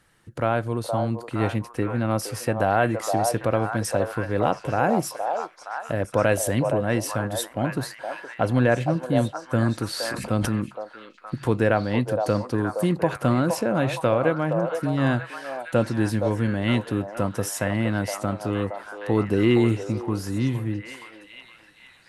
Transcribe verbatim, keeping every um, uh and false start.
para a evolução que a gente teve na nossa sociedade, que se você parar para pensar e for ver lá atrás, é, por exemplo, né, isso é um dos pontos, as mulheres não tinham tantos, tanto empoderamento, tanto tinha importância na história, mas não tinha tanto desenvolvimento, tantas cenas, tanto poder, inclusive.